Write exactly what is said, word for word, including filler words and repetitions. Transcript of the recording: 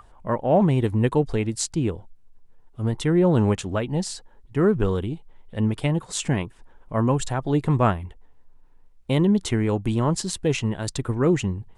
are all made of nickel-plated steel, a material in which lightness, durability, and mechanical strength are most happily combined, and a material beyond suspicion as to corrosion